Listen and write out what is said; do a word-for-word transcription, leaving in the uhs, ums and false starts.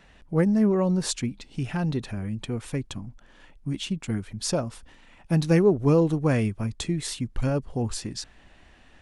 When they were on the street, he handed her into a phaeton, which he drove himself, and they were whirled away by two superb horses.